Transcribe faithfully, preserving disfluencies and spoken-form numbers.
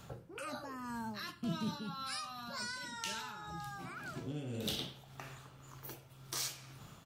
Apple. Apple. Good job. Good.